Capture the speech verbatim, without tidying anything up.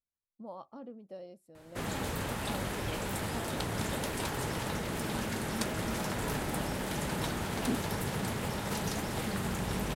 もあるみたいですよね。